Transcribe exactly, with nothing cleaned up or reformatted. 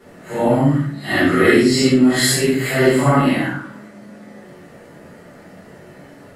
Born and raised in Merced, California.